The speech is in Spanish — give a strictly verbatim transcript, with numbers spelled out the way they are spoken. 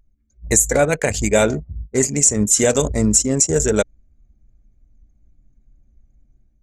Estrada Cajigal es licenciado en Ciencias de la